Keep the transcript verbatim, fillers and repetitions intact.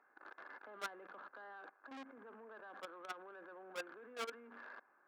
ای مالک خدایه کله چې زمونږ دا پروګرامونه زمونږ ملګري اوري